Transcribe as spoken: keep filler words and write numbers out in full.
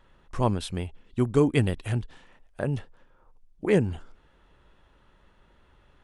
Promise me you'll go in it and... and win.